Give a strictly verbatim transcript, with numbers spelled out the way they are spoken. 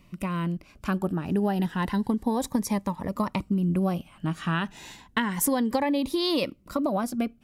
การทางกฎหมายด้วยนะคะทั้งคนโพสต์คนแชร์ต่อแล้วก็แอดมินด้วยนะคะอ่าส่วนกรณีที่เขาบอกว่าจะไป